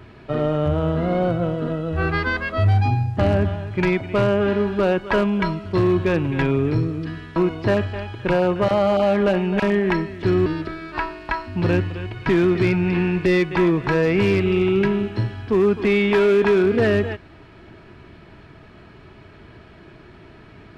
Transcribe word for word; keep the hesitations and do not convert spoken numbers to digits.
അഗ്നിപർവതം പുകഞ്ഞു ചക്രവാളങ്ങൾ ചൂ മൃത്യുവിന്റെ ഗുഹയിൽ പുതിയൊരു